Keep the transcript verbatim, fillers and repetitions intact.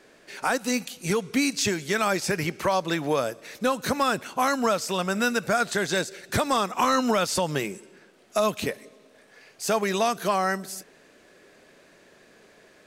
I think he'll beat you. You know, I said he probably would. No, come on, arm wrestle him. And then the pastor says, come on, arm wrestle me. Okay. So we lock arms.